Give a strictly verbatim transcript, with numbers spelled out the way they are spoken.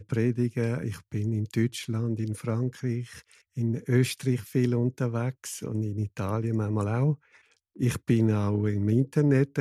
predigen. Ich bin in Deutschland, in Frankreich, in Österreich viel unterwegs und in Italien manchmal auch. Ich bin auch im Internet